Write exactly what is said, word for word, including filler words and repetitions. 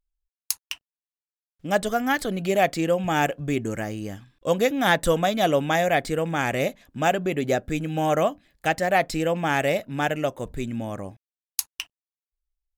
Ng'ato ka ng'ato nigi ratiro mar bedo raia. Onge ng'ato ma inyalo mayo ratiro mare mar bedo japiny moro kata ratiro mare mar loko piny moro.